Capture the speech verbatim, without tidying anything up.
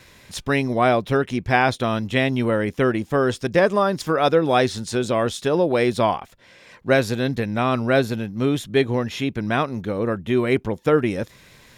Spring wild turkey passed on January thirty-first. The deadlines for other licenses are still a ways off. Resident and non-resident moose, bighorn sheep, and mountain goat are due April thirtieth.